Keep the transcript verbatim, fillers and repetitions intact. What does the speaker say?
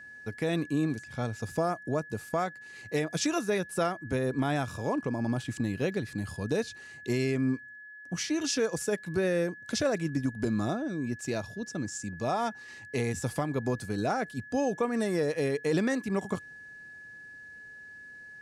זקן עם, וסליחה על השפה, what the fuck. השיר הזה יצא במאי האחרון, כלומר ממש לפני רגע, לפני חודש. הוא שיר שעוסק ב... קשה להגיד בדיוק במה, יציאה החוצה, מסיבה, שפם גבות ולק, איפור, כל מיני אלמנטים לא כל כך...